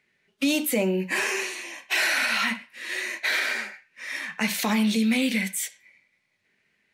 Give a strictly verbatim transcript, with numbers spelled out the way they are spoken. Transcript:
beating. I finally made it.